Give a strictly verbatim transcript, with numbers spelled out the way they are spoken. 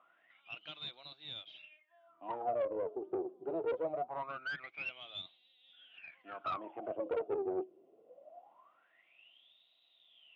Alcalde, buenos días. Muy buenos días, justo. Gracias, hombre, por atender nuestra llamada. No, para mí siempre es un placer.